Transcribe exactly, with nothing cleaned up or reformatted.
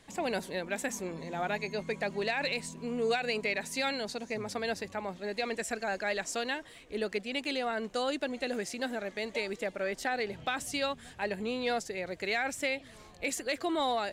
Está bueno, la plaza es, la verdad que quedó espectacular, es un lugar de integración, nosotros que más o menos estamos relativamente cerca de acá de la zona, eh, lo que tiene que levantó y permite a los vecinos de repente, viste, aprovechar el espacio, a los niños eh, recrearse. Es, es como